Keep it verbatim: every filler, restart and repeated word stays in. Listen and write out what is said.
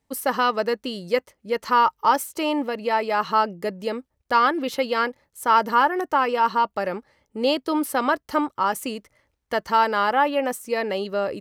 सः वदति यत् यथा आस्टेन् वर्यायाः गद्यं तान् विषयान् साधारणतायाः परं नेतुं समर्थम् आसीत् तथा नारायणस्य नैव इति।